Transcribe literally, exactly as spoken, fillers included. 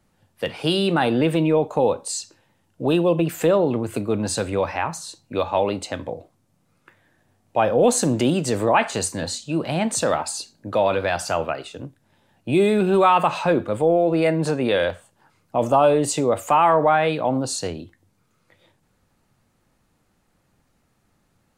that he may live in your courts. We will be filled with the goodness of your house, your holy temple. By awesome deeds of righteousness you answer us, God of our salvation, you who are the hope of all the ends of the earth, of those who are far away on the sea.